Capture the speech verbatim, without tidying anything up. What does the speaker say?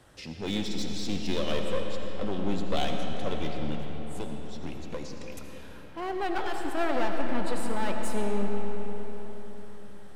We're used to some C G I folks and all the whiz-bang from television and film screens, basically. Um, no, not necessarily. I think I just like to